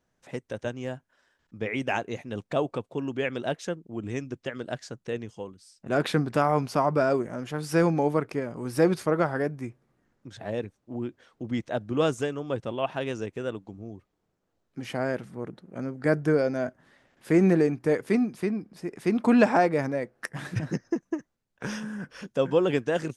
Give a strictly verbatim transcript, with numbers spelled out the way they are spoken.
في حتة تانية بعيد عن احنا، الكوكب كله بيعمل اكشن والهند بتعمل اكشن تاني خالص. الاكشن بتاعهم صعب قوي، انا مش عارف ازاي هم اوفر كده وازاي بيتفرجوا على الحاجات دي. مش عارف و... وبيتقبلوها ازاي ان هم يطلعوا حاجة زي كده للجمهور. مش عارف برضو انا بجد، انا فين الانتاج، فين فين فين كل حاجة هناك؟ طب بقول لك، انت اخر